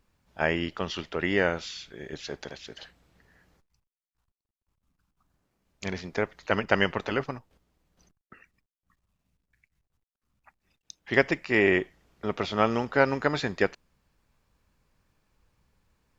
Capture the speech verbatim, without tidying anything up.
hay consultorías, eh, etcétera, etcétera. ¿Eres intérprete? También, también por teléfono. Fíjate que en lo personal nunca, nunca me sentía